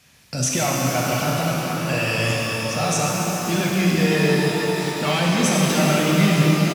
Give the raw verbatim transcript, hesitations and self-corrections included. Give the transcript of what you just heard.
Nasikia wamekatakata eh, sasa ile ki eh, na waingiza mchana wengine